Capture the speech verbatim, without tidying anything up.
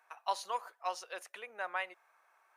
Alsnog, als het klinkt naar mij niet...